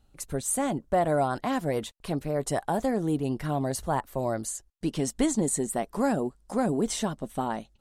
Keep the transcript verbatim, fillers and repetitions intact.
percent better on average compared to other leading commerce platforms. Because businesses that grow, grow with Shopify.